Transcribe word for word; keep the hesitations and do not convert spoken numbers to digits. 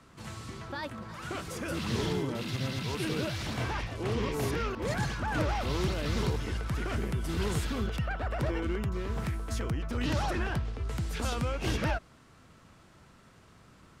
ちょいと言ってな。たまった。